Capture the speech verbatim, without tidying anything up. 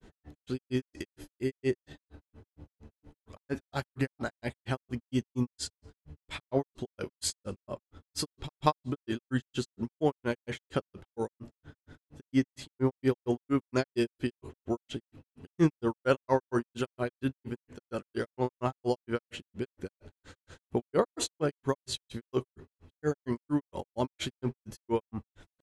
if it, it I, I forgot actually how the guillotine's power play was set up. So the possibility it reaches a point and I actually cut the power on the guillotine won't be able to move, and that if it were in the red hour region. I didn't even think that earlier. I don't know how long we've actually been at that. But we are still making progress to look carrying through it all. I'm actually tempted to um